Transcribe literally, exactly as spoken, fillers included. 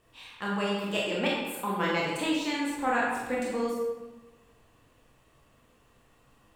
and where you can get your mitts on my meditations, products, printables,